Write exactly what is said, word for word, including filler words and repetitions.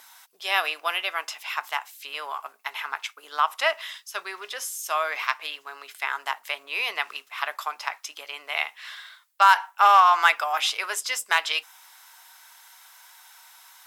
yeah, we wanted everyone to have that feel of, and how much we loved it. So we were just so happy when we found that venue and that we had a contact to get in there. But, oh my gosh, it was just magic.